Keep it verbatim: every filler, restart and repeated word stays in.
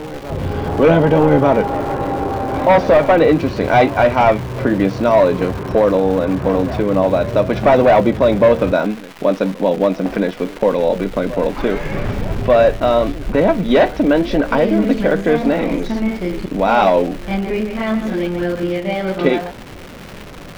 Whatever, don't worry about it. Also, I find it interesting. I, I have previous knowledge of Portal and Portal two and all that stuff, which, by the way, I'll be playing both of them. Once I'm, well, once I'm finished with Portal, I'll be playing Portal two. But, um, they have yet to mention either of the characters' names. Wow. Entry counseling will be available. Kate.